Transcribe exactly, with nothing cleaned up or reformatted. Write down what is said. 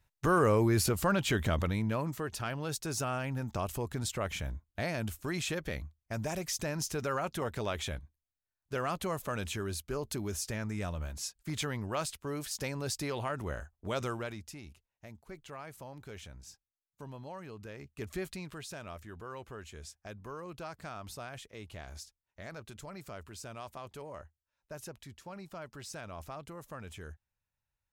Burrow is a furniture company known for timeless design and thoughtful construction, and free shipping, and that extends to their outdoor collection. Their outdoor furniture is built to withstand the elements, featuring rust-proof stainless steel hardware, weather-ready teak, and quick-dry foam cushions. For Memorial Day, get fifteen percent off your Burrow purchase at burrow.com slash ACAST and up to twenty-five percent off outdoor. That's up to twenty-five percent off outdoor furniture